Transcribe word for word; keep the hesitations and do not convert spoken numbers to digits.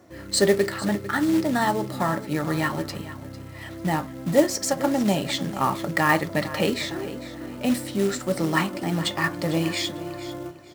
so they become an undeniable part of your reality. Now, this is a combination of a guided meditation infused with light language activation.